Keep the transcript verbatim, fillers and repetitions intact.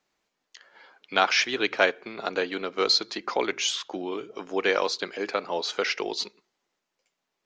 Nach Schwierigkeiten an der University College School wurde er aus dem Elternhaus verstoßen.